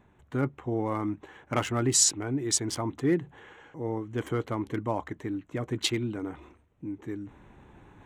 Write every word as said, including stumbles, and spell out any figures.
på rasjonalismen i sin samtid, og det førte ham tilbake til, ja, til kildene, til